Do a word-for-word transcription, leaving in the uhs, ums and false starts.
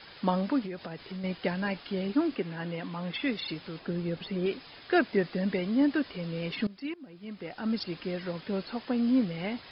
망부 유바티네 갸나게 용기나네 망슈 시도 그유브리 급dir denbe nyandu tene shungji mayembe amjige rokyo chokpangine